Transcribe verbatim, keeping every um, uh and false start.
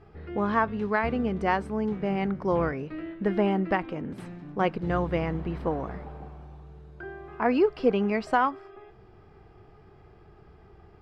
We'll have you riding in dazzling van glory. The van beckons, like no van before. Are you kidding yourself?